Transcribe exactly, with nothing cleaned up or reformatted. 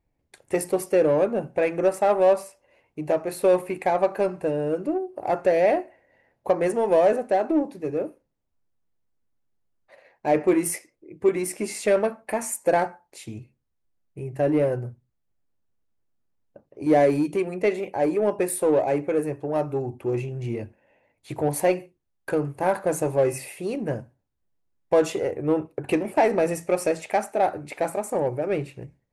testosterona para engrossar a voz. Então a pessoa ficava cantando até com a mesma voz até adulto, entendeu? Aí por isso, por isso que se chama castrati em italiano. E aí tem muita gente, aí uma pessoa, aí por exemplo, um adulto hoje em dia que consegue cantar com essa voz fina, pode, é, não, porque não faz mais esse processo de castra, de castração, obviamente, né?